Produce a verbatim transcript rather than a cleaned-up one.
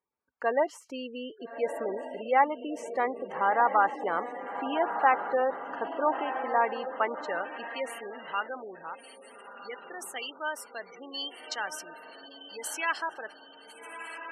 colours TV इत्यस्मिन् reality stunt धारावाह्यां fear factor खतरों के खिलाड़ी पञ्च इत्यस्मिन् भागमूढा, यत्र सैव स्पर्धिनी चासीत्, यस्याः